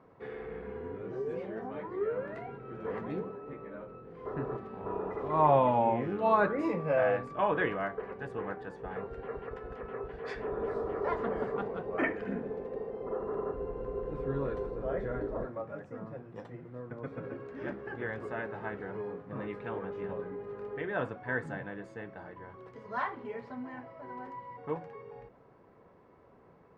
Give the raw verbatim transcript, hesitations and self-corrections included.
Oh, what? Oh, there you are. This will work just fine. Just realized there's a giant heart in the background. Yep, you're inside the Hydra, and then you kill him at the end. Maybe that was a parasite and I just saved the Hydra. Is Vlad here somewhere, by the way? Who?